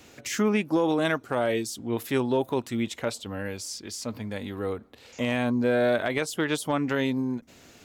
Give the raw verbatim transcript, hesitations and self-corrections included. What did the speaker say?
A truly global enterprise will feel local to each customer is, is something that you wrote. And uh, I guess we're just wondering,